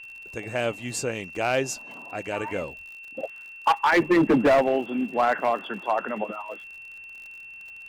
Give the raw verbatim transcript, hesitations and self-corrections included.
to have you saying, guys, I got to go? I think the Devils and Blackhawks are talking about Alex.